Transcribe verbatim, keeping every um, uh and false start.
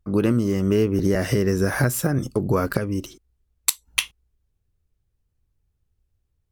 gura emiyembe ebiri aheereza Hassan ogwa kabiri.